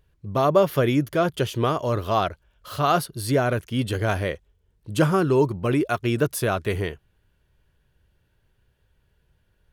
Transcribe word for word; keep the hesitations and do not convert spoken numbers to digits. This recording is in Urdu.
بابا فرید کا چشمہ اور غار خاص زیارت کی جگہ ہے جہاں لوگ بڑی عقیدت سے آتے ہیں۔